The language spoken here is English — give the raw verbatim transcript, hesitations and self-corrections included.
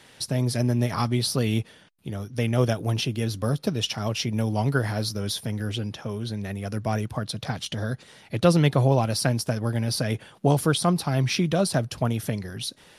things. And then they obviously, you know, they know that when she gives birth to this child, she no longer has those fingers and toes and any other body parts attached to her. It doesn't make a whole lot of sense that we're going to say, well, for some time she does have twenty fingers.